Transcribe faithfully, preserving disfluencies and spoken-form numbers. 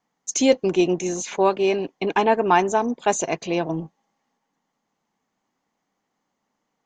Wir protestierten gegen dieses Vorgehen in einer gemeinsamen Presseerklärung.